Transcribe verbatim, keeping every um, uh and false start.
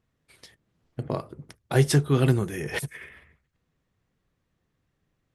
やっぱ愛着があるので、